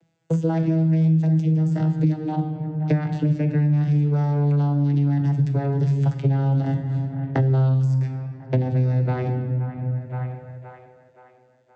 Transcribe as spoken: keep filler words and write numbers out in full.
It's like you're reinventing yourself, but you're not. You're actually figuring out who you were all along when you weren't having to wear all this fucking armor and mask and everywhere, right?